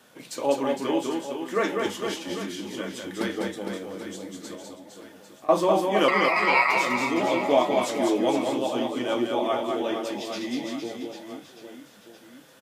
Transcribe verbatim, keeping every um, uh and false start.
Oh, but it's also great, great, great, you know, it's a great, great As of, you know, there's a lot of quite obscure ones, a lot of, you know, what I call eighties cheese.